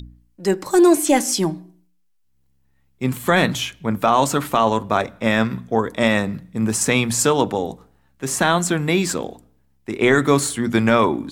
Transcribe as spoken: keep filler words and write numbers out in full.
De prononciation. In French, when vowels are followed by M or N in the same syllable, the sounds are nasal. The air goes through the nose.